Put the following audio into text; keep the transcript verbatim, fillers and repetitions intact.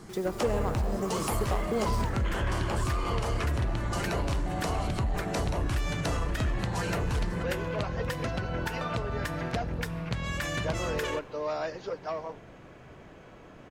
这个互联网上面的隐私保护问题。Ya no he vuelto a eso, estaba